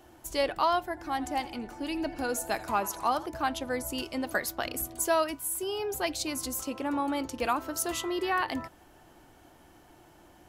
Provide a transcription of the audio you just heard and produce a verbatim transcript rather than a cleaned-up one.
did all of her content, including the post that caused all of the controversy in the first place. So it seems like she has just taken a moment to get off of social media and